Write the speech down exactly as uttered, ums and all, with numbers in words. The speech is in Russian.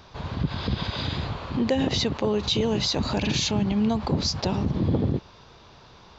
да все получилось все хорошо немного устал